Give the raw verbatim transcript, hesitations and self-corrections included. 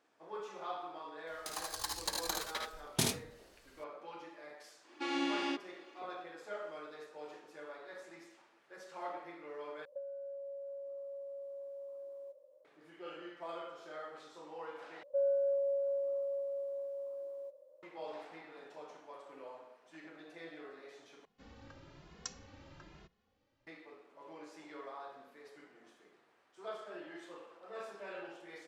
And once you have them on there, and then we'll go down now to say we've got budget X. We might take, allocate a certain amount of this budget and say, right, let's at least let's target people who are already. If you've got a new product or service or some more information, keep all these people in touch with what's going on, so you can maintain your relationship. People are going to see your ad in the Facebook newsfeed. So that's kind of useful, and that's the kind of most basic.